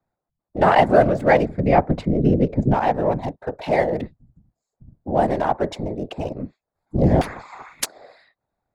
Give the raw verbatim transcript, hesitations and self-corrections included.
not everyone was ready for the opportunity because not everyone had prepared when an opportunity came, you know.